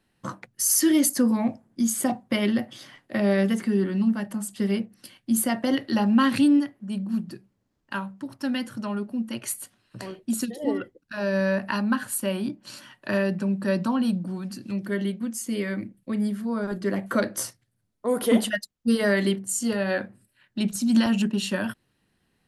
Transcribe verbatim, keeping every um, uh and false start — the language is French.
Ce restaurant, il s'appelle, euh, peut-être que le nom va t'inspirer, il s'appelle la Marine des Goudes. Alors, pour te mettre dans le contexte, il se trouve Ok. euh, à Marseille, euh, donc euh, dans les Goudes. Donc, euh, les Goudes, c'est euh, au niveau euh, de la côte, Ok. où tu vas trouver euh, les petits, euh, les petits villages de pêcheurs.